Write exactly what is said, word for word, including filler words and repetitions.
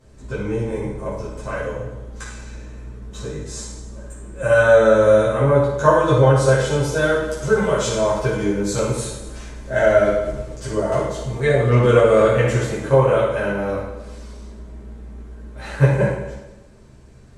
The meaning of the title, please. Uh, I'm going to cover the horn sections there, pretty much in octave unisons uh, throughout. We have a little bit of an interesting coda and uh,